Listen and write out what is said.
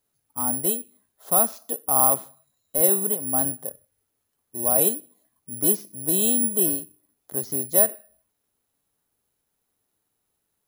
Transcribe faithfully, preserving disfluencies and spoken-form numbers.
on the first of every month. While this being the procedure